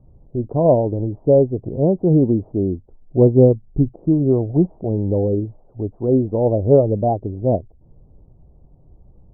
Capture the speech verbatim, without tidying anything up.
He called, and he says that the answer he received was a peculiar whistling noise which raised all the hair on the back of his neck.